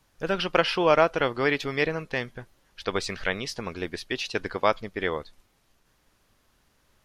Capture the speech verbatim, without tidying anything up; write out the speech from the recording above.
Я также прошу ораторов говорить в умеренном темпе, чтобы синхронисты могли обеспечить адекватный перевод.